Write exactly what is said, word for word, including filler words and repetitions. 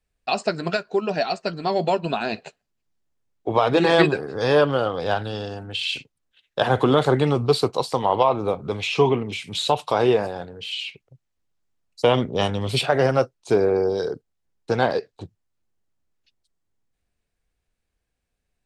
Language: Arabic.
عصتك دماغك كله هيعصتك دماغه برضه معاك. وبعدين هي هي كده. هي م- يعني مش، احنا كلنا خارجين نتبسط اصلا مع بعض، ده ده مش شغل، مش مش صفقة هي يعني، مش فاهم يعني، مفيش حاجة هنا ت... تنا...